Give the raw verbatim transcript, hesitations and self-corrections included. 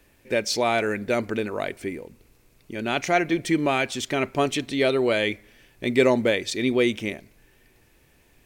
that slider and dump it into right field. You know, not try to do too much, just kind of punch it the other way and get on base any way you can.